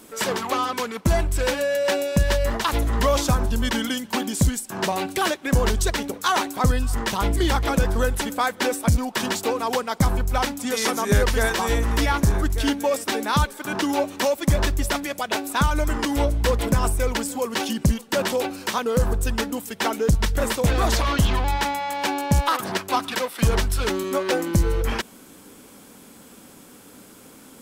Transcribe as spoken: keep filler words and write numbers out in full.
So we want money plenty. Russian, give me the link with the Swiss bank. Collect the money, check it out. Alright, for instance, me I collect rent the five place a New Kingston. I want a coffee plantation and baby bank. Yeah, we keep hustling hard for the door. How we get the piece of paper, that's all of me know. But when I sell we soul, we keep it better. I know everything we do for collect the peso. Russian, back it up for empty. No empty.